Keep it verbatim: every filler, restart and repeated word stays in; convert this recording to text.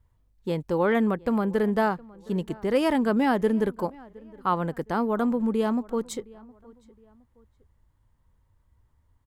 என் தோழன் மட்டும் வந்திருந்தா இன்னைக்கு திரையரங்கமே அதிர்ந்திருக்கும். அவனுக்கு தான் உடம்பு முடியாம போச்சு.